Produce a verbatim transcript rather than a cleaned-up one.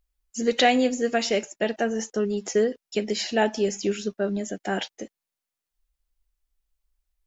"Zwyczajnie wzywa się eksperta ze stolicy, kiedy ślad jest już zupełnie zatarty."